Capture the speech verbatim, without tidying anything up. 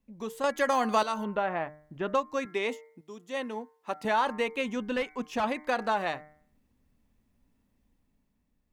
ਗੁੱਸਾ ਚੜ੍ਹਾਉਣ ਵਾਲਾ ਹੁੰਦਾ ਹੈ ਜਦੋਂ ਕੋਈ ਦੇਸ਼ ਦੂਜੇ ਨੂੰ ਹਥਿਆਰ ਦੇ ਕੇ ਯੁੱਧ ਲਈ ਉਤਸ਼ਾਹਿਤ ਕਰਦਾ ਹੈ।